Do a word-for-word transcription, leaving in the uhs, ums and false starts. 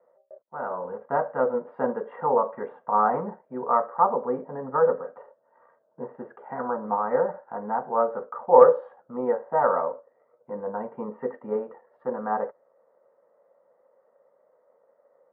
Well, if that doesn't send a chill up your spine, you are probably an invertebrate. This is Cameron Meyer, and that was, of course, Mia Farrow in the nineteen sixty-eight cinematic